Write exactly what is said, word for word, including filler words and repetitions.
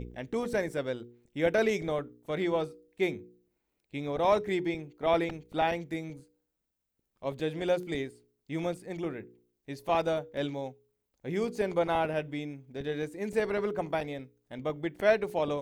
and to Saint Isabel he utterly ignored, for he was king. King over all creeping, crawling, flying things of Judge Miller's place, humans included. His father, Elmo, a huge Saint Bernard, had been the judge's inseparable companion, and Buck bid fair to follow